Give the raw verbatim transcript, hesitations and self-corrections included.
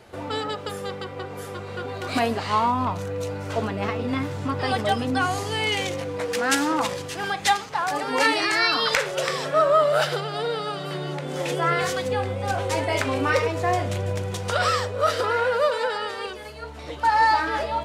Mày lọ. Cô mình hãy nè, má tay của mình. Mau. Nhưng mà trong tàu này. Sao mà trong tàu. Anh tay của mai anh tay.